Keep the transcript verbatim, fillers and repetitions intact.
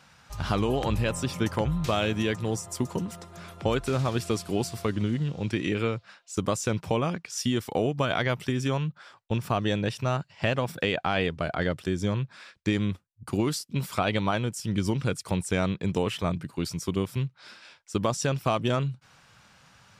Hallo und herzlich willkommen bei Diagnose Zukunft. Heute habe ich das große Vergnügen und die Ehre, Sebastian Pollack, C F O bei Agaplesion, und Fabian Nechner, Head of A I bei Agaplesion, dem größten frei gemeinnützigen Gesundheitskonzern in Deutschland, begrüßen zu dürfen. Sebastian, Fabian,